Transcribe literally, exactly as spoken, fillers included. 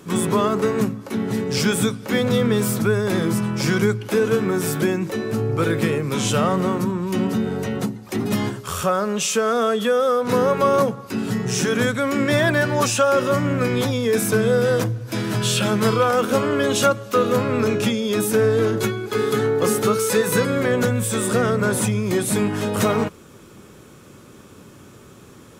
Бұзбадың жүзікпен емес біз, жүректерімізбен біргеміз жаным. Ханшайымым ау, жүрегім менен ошағымның иесі, шаңырағым мен жаттығымның киесі, ыстық сезім мен үнсіз ғана сүйесің.